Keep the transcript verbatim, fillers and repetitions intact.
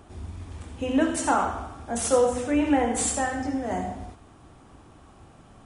He looked up and saw three men standing there.